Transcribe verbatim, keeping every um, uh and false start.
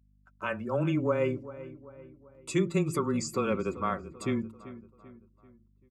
And the only way, two things that really stood out about this marathon, two